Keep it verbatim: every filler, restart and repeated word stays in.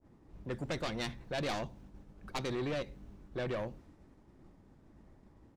เดี๋ยวกูไปก่อนไงแล้วเดี๋ยวเอาไปเรื่อยๆแล้วเดี๋ยว